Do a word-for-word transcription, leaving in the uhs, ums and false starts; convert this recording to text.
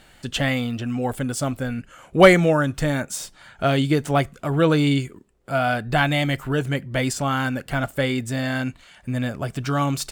to change and morph into something way more intense. Uh, you get to like a really uh, dynamic rhythmic bass line that kind of fades in, and then it, like the drums